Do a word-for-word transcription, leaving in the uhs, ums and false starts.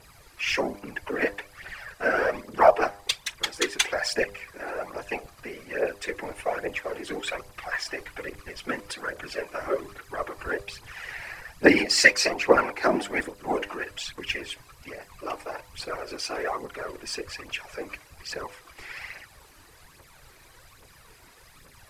shortened grip, um, rubber, as these are plastic. Um, I think the uh, two point five inch one is also plastic, but it, it's meant to represent the Hogue rubber grips. The six inch one comes with wood grips, which is, yeah, love that. So as I say, I would go with the six inch, I think, myself.